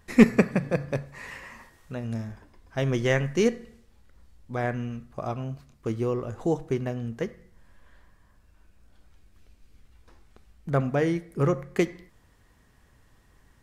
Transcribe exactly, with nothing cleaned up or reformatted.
nâng hay mà giang tiết bàn phận vừa vô lại hút vì nâng tích đầm bay rốt kích